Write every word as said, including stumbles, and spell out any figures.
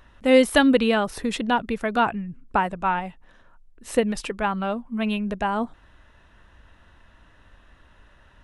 "There is somebody else who should not be forgotten, by the by," said Mister Brownlow, ringing the bell.